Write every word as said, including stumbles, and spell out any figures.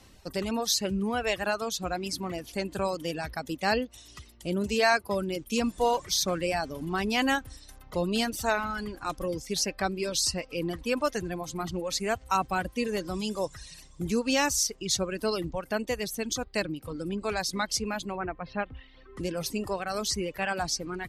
Tenemos nueve grados ahora mismo en el centro de la capital, en un día con el tiempo soleado. Mañana comienzan a producirse cambios en el tiempo, tendremos más nubosidad. A partir del domingo, lluvias y sobre todo importante descenso térmico. El domingo las máximas no van a pasar de los cinco grados y de cara a la semana